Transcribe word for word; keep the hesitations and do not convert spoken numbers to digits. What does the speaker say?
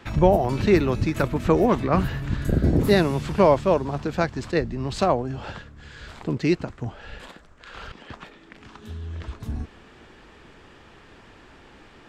barn till att titta på fåglar genom att förklara för dem att det faktiskt är dinosaurier de tittar på.